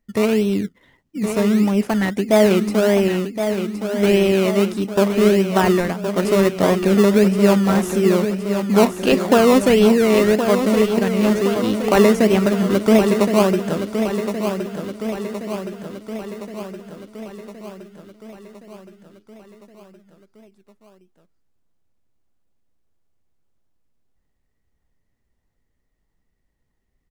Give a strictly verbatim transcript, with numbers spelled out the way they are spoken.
y soy muy fanática de hecho de, de, de equipos de Valorant, por sobre todo, que es lo que yo más sigo. ¿Vos qué juegos seguís de deportes electrónicos y cuáles serían, por ejemplo, tus equipos favoritos?